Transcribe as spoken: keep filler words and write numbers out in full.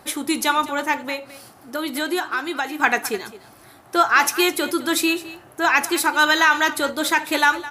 সুতির জামা পরে থাকবে। তো যদিও আমি বাজি ফাটাচ্ছি না। তো আজকে চতুর্দশী, তো আজকে সকালবেলা আমরা চোদ্দো শাক খেলাম।